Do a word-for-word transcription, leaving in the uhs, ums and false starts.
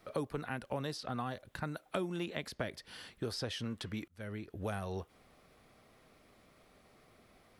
open and honest, and I can only expect your session to be very well.